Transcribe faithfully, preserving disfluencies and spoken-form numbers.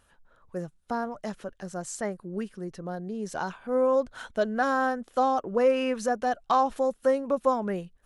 With a final effort as I sank weakly to my knees, I hurled the nine thought waves at that awful thing before me.